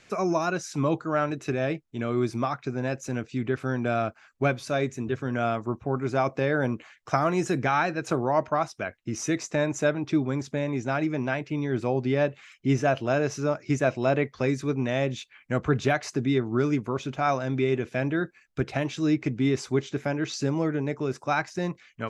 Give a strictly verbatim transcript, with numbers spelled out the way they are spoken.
a lot of smoke around it today. You know, it was mocked to the Nets in a few different uh, websites and different uh, reporters out there. And Clowney's a guy that's a raw prospect. He's six ten, seven two wingspan. He's not even nineteen years old yet. He's athletic. He's athletic, plays with an edge, you know, projects to be a really versatile N B A defender, potentially could be a switch defender similar to Nicholas Claxton. You know,